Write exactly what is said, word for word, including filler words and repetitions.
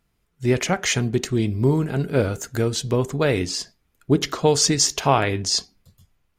The attraction between Moon and Earth goes both ways, which causes tides.